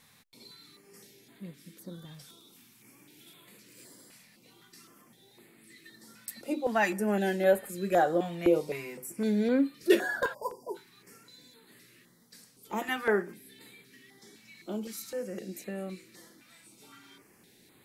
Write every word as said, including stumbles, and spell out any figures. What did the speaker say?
Some people like doing our nails because we got long nail beds. Mm-hmm. I never understood it until